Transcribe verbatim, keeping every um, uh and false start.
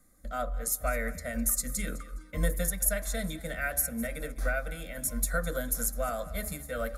up as fire tends to do. In the physics section, you can add some negative gravity and some turbulence as well if you feel like